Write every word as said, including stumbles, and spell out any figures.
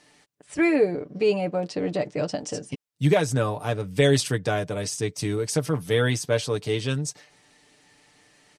through being able to reject the alternatives. You guys know I have a very strict diet that I stick to, except for very special occasions.